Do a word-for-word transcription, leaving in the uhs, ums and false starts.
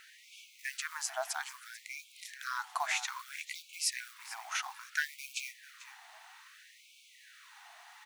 Będziemy zwracać uwagę na kościoły i kaplice jonizauszowe, tak wiecie.